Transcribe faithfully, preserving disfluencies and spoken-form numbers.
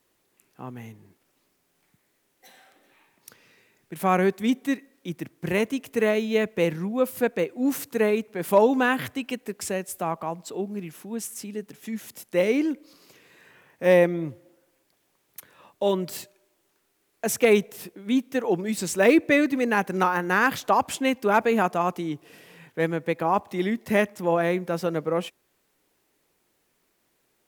Amen. Wir fahren heute weiter in der Predigtreihe «Berufen, beauftragt, bevollmächtigt». Ihr seht es hier ganz unten in der Fußzeile, der fünfte Teil. Ähm, und es geht weiter um unser Leitbild. Wir nehmen den nächsten Abschnitt. Und eben, ich habe hier die, wenn man begabte Leute hat, die einem da so eine Broschüre